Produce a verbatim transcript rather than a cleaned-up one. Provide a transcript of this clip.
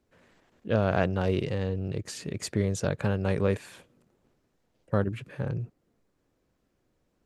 uh, at night and ex experience that kind of nightlife part of Japan.